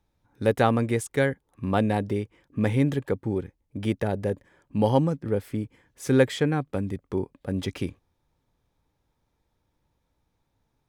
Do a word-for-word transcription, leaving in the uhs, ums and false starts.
Lata Mangeshkar, Manna ꯗꯦ, Mahendra Kapoor, guitar Dutt, Mohammad ꯔꯐꯤ, ꯁꯨꯂꯛꯁꯅꯥ ꯄꯟꯗꯤꯠꯄꯨ ꯄꯟꯖꯈꯤ꯫